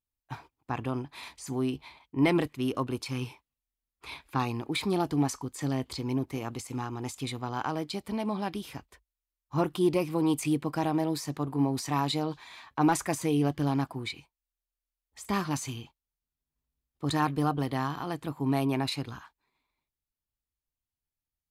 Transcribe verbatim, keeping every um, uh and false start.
Pardon, svůj nemrtvý obličej. Fajn, už měla tu masku celé tři minuty, aby si máma nestěžovala, ale Jet nemohla dýchat. Horký dech vonící po karamelu se pod gumou srážel a maska se jí lepila na kůži. Stáhla si ji. Pořád byla bledá, ale trochu méně našedlá.